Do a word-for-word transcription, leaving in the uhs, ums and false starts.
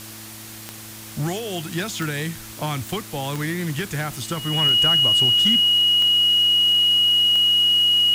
rolled yesterday on football. We didn't even get to half the stuff we wanted to talk about, so we'll keep